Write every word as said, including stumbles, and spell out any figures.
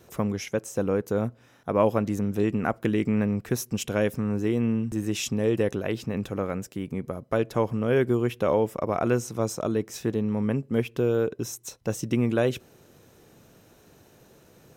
vom Geschwätz der Leute. Aber auch an diesem wilden, abgelegenen Küstenstreifen sehen sie sich schnell der gleichen Intoleranz gegenüber. Bald tauchen neue Gerüchte auf, aber alles, was Alex für den Moment möchte, ist, dass die Dinge gleich